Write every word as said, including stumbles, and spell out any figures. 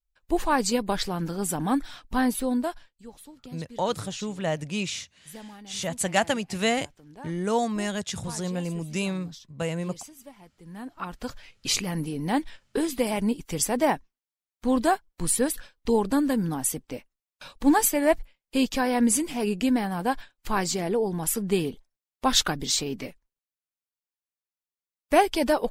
Bu facia başlandığı zaman pansiyonda yoxsul genç bir... מאוד חשוב להדגיש שהצגת המתווה לא אומרת שחוזרים ללימודים בימים... həddindən artıq işləndiyindən öz dəyərini itirsə də, burada bu söz doğrudan da münasibdir. Buna səbəb hekayəmizin həqiqi mənada faciəli olması deyil, başqa bir şeydir. Bəlkə də